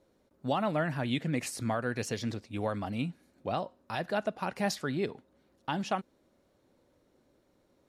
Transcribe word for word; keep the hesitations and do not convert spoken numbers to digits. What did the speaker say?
Want to learn how you can make smarter decisions with your money? Well, I've got the podcast for you. I'm Sean.